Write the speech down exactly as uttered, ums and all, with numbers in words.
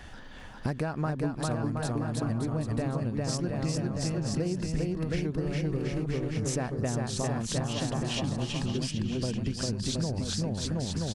I got my boots on, and we went down and slipped in, laid the paper, sugar, sugar, sugar, and sat down, saw, saw, saw, saw, listening to Bud Dixon snore, snore, snore, snore.